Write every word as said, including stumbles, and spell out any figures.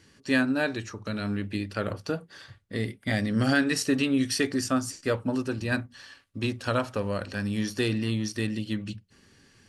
diyenler de çok önemli bir tarafta. E, yani mühendis dediğin yüksek lisans yapmalıdır diyen bir taraf da vardı. Hani yüzde elliye yüzde elli gibi bir